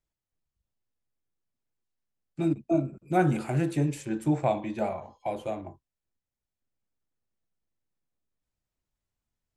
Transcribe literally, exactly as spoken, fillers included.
那那那你还是坚持租房比较划算吗？